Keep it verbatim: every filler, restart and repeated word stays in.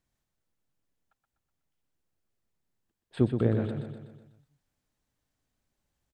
Súper.